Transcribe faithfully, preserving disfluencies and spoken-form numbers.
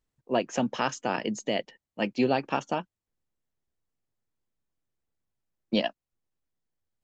like some pasta instead. Like, do you like pasta? Yeah.